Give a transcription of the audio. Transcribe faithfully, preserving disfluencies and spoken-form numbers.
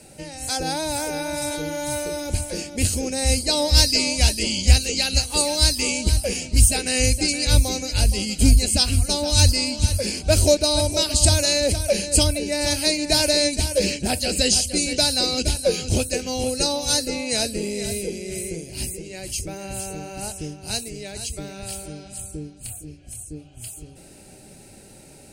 عرب میخونه یا علی علی یل یل علی میزنه بی امان علی توی صحرا علی به خدا محشره ثانیه حیدره نجزش بی بلاد خود مولا علی علی علی اکبر علی اکبر